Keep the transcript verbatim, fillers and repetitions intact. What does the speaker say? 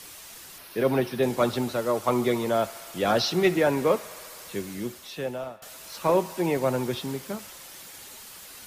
여러분의 주된 관심사가 환경이나 야심에 대한 것, 즉 육체나 사업 등에 관한 것입니까?